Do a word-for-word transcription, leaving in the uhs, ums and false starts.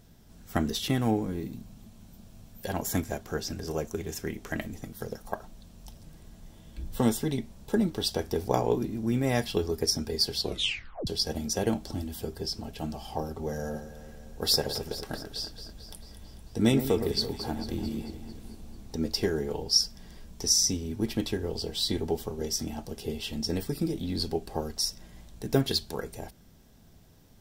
from this channel, I don't think that person is likely to three D print anything for their car. From a three D printing perspective, while we may actually look at some baser settings, I don't plan to focus much on the hardware or setup of the printers. The main focus will kind of be the materials, to see which materials are suitable for racing applications, and if we can get usable parts that don't just break after.